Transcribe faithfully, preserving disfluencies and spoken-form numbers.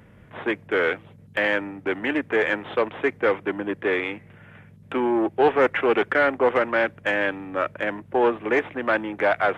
sector and the military and some sector of the military to overthrow the current government and uh, impose Leslie Manninga as